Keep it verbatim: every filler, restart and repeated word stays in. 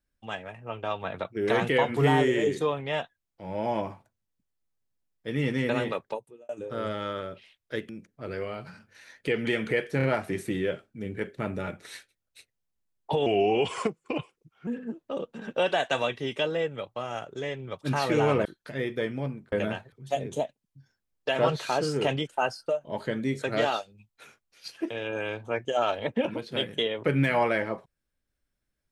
ใหม่ไหมลองเดาใหม่แบบหรือกำลังป๊อปปูเกมที่ล่าเลยช่วงเนี้ยอ๋อไอ้นี่นี่นี่กำลังแบบป๊อปปูล่าเลเอ่อยไอ้อะไรวะเกมเรียงเพชรใช่ป่ะสีสีอ่ะเรียงเพชรพันดานโอ้โหเออเออแต่แต่บางทีก็เล่นแบบว่าเล่นแบบมันฆ่าเวชื่อว่าอะไรลาเหมือนไอ้ไดมอนด์เลยนะกันนะไม่ใช่แค่แค่ ครัช Diamond เชอ Crush ร์ Candy Crush ป่ะอ๋อแคนดี้ครัช สักอย่างเออสักอย่าง ไม่ ใช่ในเกม เป็นแนวอะไรครับ